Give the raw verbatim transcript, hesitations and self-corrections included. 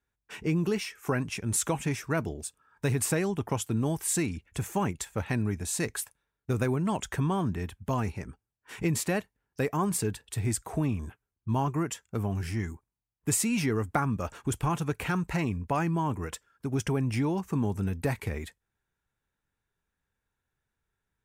English, French and Scottish rebels, they had sailed across the North Sea to fight for Henry the Sixth, though they were not commanded by him. Instead, they answered to his queen, Margaret of Anjou. The seizure of Bamber was part of a campaign by Margaret that was to endure for more than a decade.